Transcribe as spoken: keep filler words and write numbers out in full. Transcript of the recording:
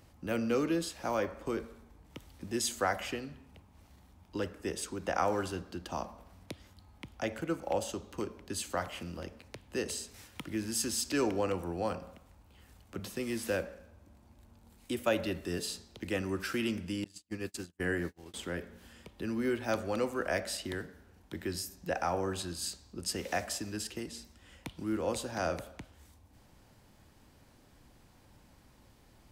Now notice how I put this fraction like this with the hours at the top. I could have also put this fraction like this because this is still one over one. But the thing is that if I did this, again, we're treating these units as variables, right? Then we would have one over x here because the hours is, let's say, x in this case. We would also have